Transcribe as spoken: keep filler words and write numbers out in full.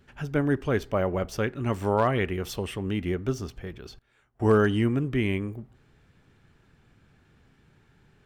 has been replaced by a website and a variety of social media business pages, where a human being